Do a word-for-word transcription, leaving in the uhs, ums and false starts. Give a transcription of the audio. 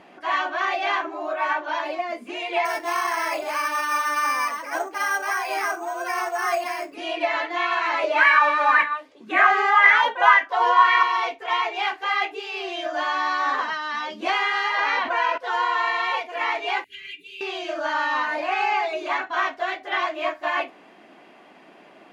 Шелковая, муровая, зеленая, шелковая, муровая, зеленая. Я по той траве ходила, я по той траве ходила, эй, я по той траве ходила.